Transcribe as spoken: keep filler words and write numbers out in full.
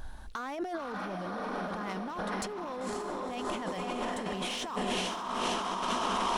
I am an old woman, but I am not too old, thank heaven, to be shocked.